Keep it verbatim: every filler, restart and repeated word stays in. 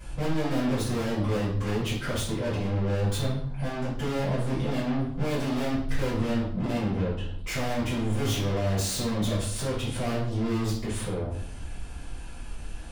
One remembers the old great bridge across the eddying water, and the door of the inn where the young pilgrim lingered, trying to visualize scenes of thirty-five years before.